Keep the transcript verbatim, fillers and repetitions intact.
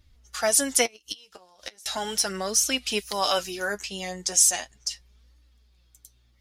Present-day Eagle is home to mostly people of European descent.